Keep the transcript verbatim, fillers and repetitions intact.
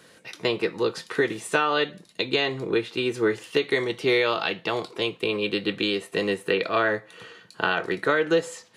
I think it looks pretty solid. Again, wish these were thicker material. I don't think they needed to be as thin as they are, uh, regardless.